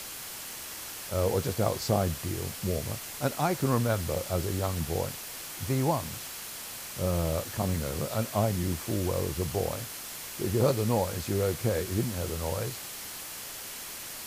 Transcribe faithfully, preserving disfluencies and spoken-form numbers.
uh, or just outside Deal, warmer. And I can remember as a young boy V ones uh, coming over, and I knew full well as a boy that if you heard the noise, you were okay. If you didn't hear the noise,